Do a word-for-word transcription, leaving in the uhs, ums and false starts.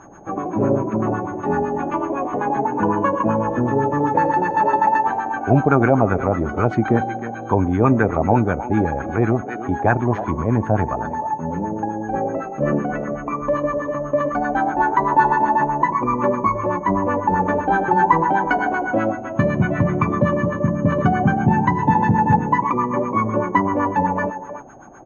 Un programa de Radio Clásica con guión de Ramón García Herrero y Carlos Jiménez Arévalo.